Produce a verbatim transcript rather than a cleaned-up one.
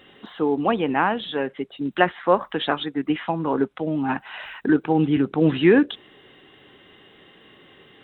Au Moyen Âge, c'est une place forte chargée de défendre le pont, le pont dit le pont vieux.